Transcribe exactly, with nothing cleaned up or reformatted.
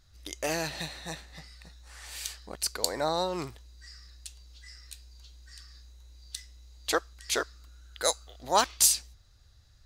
Yeah. What's going on? Chirp, chirp, go. What?